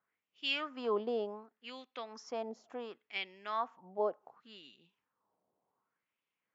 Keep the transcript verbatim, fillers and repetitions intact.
Hillview Link, Eu Tong Sen Street and North Boat Quay.